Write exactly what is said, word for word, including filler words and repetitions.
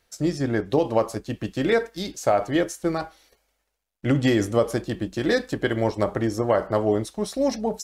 снизили до двадцати пяти лет. И, соответственно, людей с двадцати пяти лет теперь можно призывать на воинскую службу